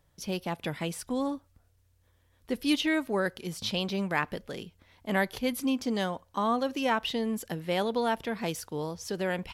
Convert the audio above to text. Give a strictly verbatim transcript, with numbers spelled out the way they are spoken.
take after high school? The future of work is changing rapidly, and our kids need to know all of the options available after high school so they're empowered